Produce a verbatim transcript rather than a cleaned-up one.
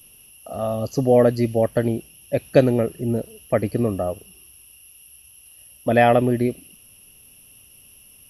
Zoology, botany ഒക്കെ നിങ്ങൾ ഇന്ന് പഠിക്കുന്നുണ്ടാവും. മലയാളം മീഡിയം